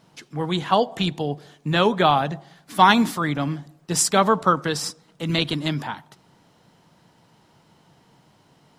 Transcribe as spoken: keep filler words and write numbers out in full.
where we help people know God, find freedom, discover purpose, and make an impact.